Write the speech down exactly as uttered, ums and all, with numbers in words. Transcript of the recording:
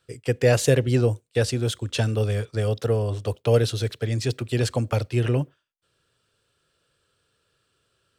que te ha servido, que has ido escuchando de de otros doctores, sus experiencias, ¿tú quieres compartirlo?